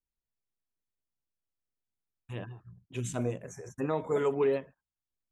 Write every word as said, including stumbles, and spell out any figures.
Eh, giustamente, se, se non quello pure.